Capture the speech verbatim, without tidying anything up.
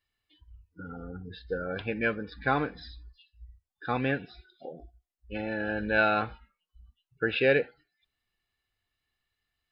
Uh, just uh, hit me up in some comments, comments, and uh, appreciate it.